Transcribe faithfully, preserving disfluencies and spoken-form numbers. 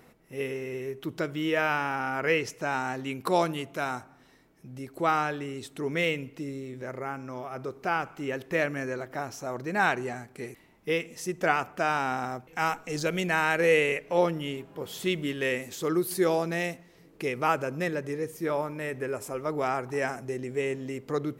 E tuttavia resta l'incognita di quali strumenti verranno adottati al termine della cassa ordinaria, che, e si tratta a esaminare ogni possibile soluzione che vada nella direzione della salvaguardia dei livelli produttivi